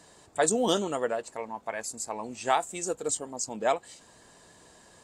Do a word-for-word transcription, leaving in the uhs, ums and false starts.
Faz um ano, na verdade, que ela não aparece no salão. Já fiz a transformação dela.